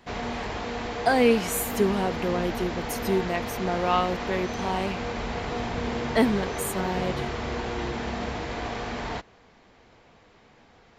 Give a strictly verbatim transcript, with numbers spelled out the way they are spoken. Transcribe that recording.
I still have no idea what to do next with my raspberry pie. Emmett sighed.